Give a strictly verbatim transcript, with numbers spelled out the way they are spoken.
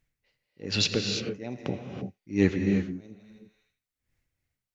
Eso es perder tiempo y definitivamente